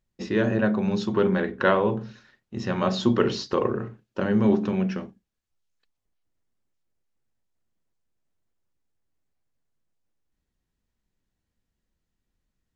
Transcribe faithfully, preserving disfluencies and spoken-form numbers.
decías, era como un supermercado y se llama Superstore. También me gustó mucho.